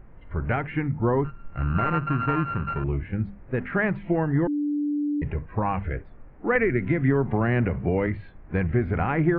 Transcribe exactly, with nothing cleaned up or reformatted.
production, growth, and monetization solutions that transform your into profits. Ready to give your brand a voice? Then visit I hear